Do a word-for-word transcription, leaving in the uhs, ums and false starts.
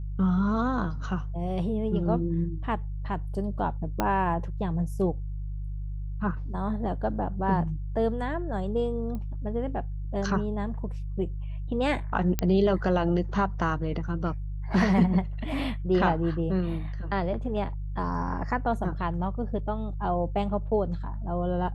อ๋อค่ะเออทีนี้อืหญิงก็ผัดมผัดจนกว่าแบบว่าทุกอย่างมันสุกค่ะเนาะแล้วก็แบบว่าอืมเติมน้ำหน่อยนึงมันจะได้แบบเออมีค่ะน้ำคลุกคลิกทีเนี้ย อันอันนี้เรากำลังนึกภาพตามเลยนะคะแบบ ดี ค่ะค่ะดีดีอืมค่ะอ่าแล้วทีเนี้ยอ่าขั้นตอนสำคัญค่ะเนาะก็คือต้องเอาแป้งข้าวโพดค่ะเรา